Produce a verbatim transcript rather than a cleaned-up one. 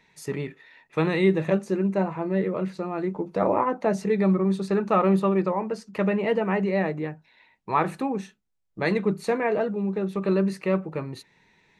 السرير. فانا ايه دخلت سلمت على حماقي والف سلام عليكم وبتاع، وقعدت على السرير جنب رامي صبري، سلمت على رامي صبري طبعا بس كبني ادم عادي قاعد يعني، ما عرفتوش، مع اني كنت سامع الالبوم وكده، بس هو كان لابس كاب وكان